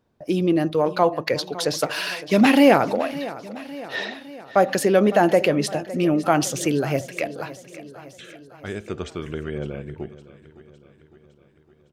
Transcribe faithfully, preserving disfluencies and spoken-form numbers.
ihminen tuolla kauppakeskuksessa, ja mä reagoin, vaikka sillä ei ole mitään tekemistä minun kanssa sillä hetkellä. Ai että tuosta tuli mieleen niin kuin